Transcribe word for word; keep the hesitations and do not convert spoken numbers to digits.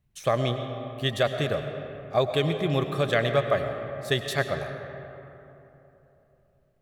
ସ୍ୱାମୀ କି ଜାତିର ଆଉ କେମିତି ମୂର୍ଖ ଜାଣିବା ପାଇଁ ସେ ଇଚ୍ଛା କଲା ।